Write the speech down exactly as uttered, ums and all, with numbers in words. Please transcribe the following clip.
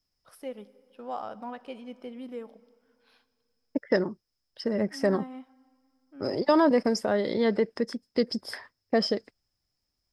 série, tu vois, dans laquelle il était lui l'héros. Excellent. C'est excellent. Ouais. Il Mm. y en a des comme ça. Il y a des petites pépites cachées.